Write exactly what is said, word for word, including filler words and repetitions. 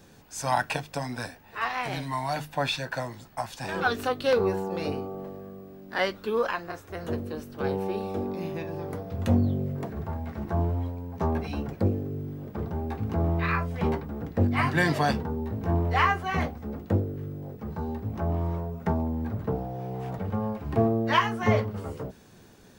So I kept on there. Aye. And then my wife Portia comes after him. No, it's okay with me. I do understand the first wifey. That's it. That's I'm playing fine. That's it. That's it.